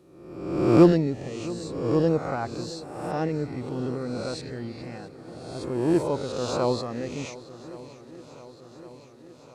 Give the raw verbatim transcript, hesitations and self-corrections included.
building new patients, building a practice, finding new people, and delivering the best care you can. That's what we really focused ourselves on, making sure